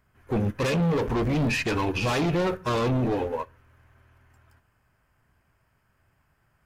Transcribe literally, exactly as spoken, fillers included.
Comprèn la província del Zaire a Angola.